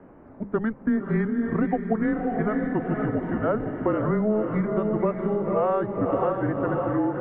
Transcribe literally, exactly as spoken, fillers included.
justamente en recomponer el ámbito socioemocional para luego ir dando paso a retomar directamente